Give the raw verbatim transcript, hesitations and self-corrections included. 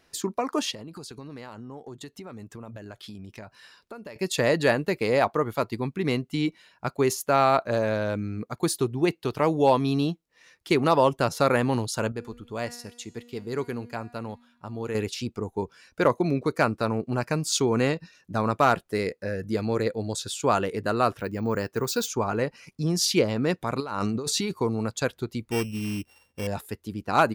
sul palcoscenico secondo me hanno oggettivamente una bella chimica, tant'è che c'è gente che ha proprio fatto i complimenti a questa ehm, a questo duetto tra uomini che una volta a Sanremo non sarebbe potuto esserci, perché è vero che non cantano amore reciproco, però comunque cantano una canzone da una parte eh, di amore omosessuale e dall'altra di amore eterosessuale, insieme, parlandosi con un certo tipo di eh, affettività, di